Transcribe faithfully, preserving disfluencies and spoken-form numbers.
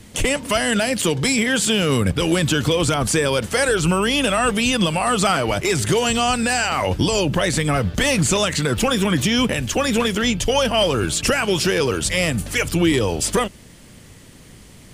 Campfire Nights will be here soon. The winter closeout sale at Fetters Marine and R V in Lamars, Iowa is going on now. Low pricing on a big selection of twenty twenty-two and twenty twenty-three toy haulers, travel trailers, and fifth wheels. From